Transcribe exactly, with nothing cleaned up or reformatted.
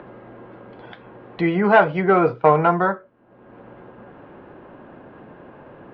Do you have Hugo's phone number?